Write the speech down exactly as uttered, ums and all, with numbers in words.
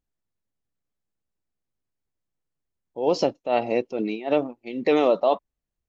हो सकता है तो नहीं यार, हिंट में बताओ।